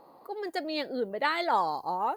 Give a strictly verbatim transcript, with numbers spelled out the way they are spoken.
ก็มันจะมีอย่างอื่นไม่ได้หรอ